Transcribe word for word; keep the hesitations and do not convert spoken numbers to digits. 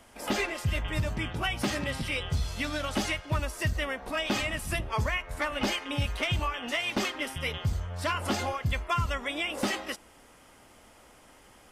Finished it, it'll be placed in the shit. You little shit wanna sit there and play innocent? A rack fell and hit me in Kmart and they witnessed it. Child support, your father, he ain't sent the